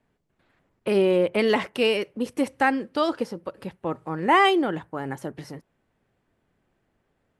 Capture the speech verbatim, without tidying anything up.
eh, en las que, viste, están todos que, se, pu- que es por online o las pueden hacer presencial.